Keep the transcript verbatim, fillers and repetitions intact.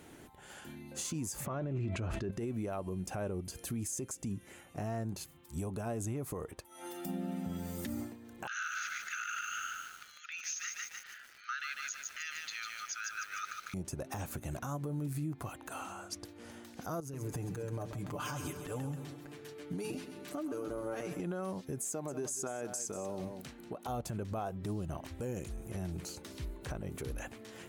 She's finally dropped a debut album titled three sixty, and your guy's here for it. Into the African Album Review Podcast. How's everything going, my people? How you doing? Me? I'm doing alright, you know. It's summer this side, so we're out and about doing our thing and kind of enjoy that.